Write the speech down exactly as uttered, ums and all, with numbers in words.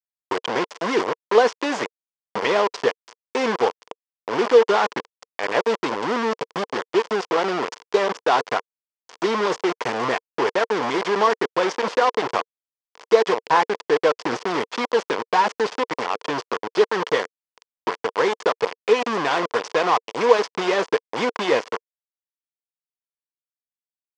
which makes you less busy. Mail checks, invoices, legal documents, and everything you need to keep your business running with Stamps dot com. Seamlessly connect with every major marketplace and shopping company. Schedule package pickups and see the cheapest and fastest shipping options from different carriers, with the rates up to eighty-nine percent off U S P S and U P S.